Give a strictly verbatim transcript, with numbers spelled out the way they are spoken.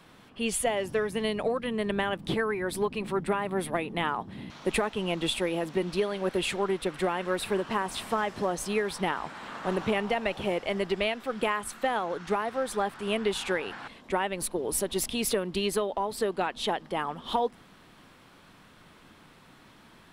He says there's an inordinate amount of carriers looking for drivers right now. The trucking industry has been dealing with a shortage of drivers for the past five plus years now. When the pandemic hit and the demand for gas fell, drivers left the industry. Driving schools such as Keystone Diesel also got shut down. Halt